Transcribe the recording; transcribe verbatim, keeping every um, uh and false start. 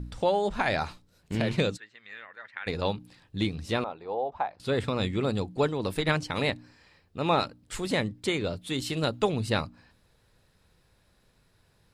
脱欧派啊，在这个最新民调调查里头领先了留欧派，所以说呢，舆论就关注的非常强烈。那么出现这个最新的动向。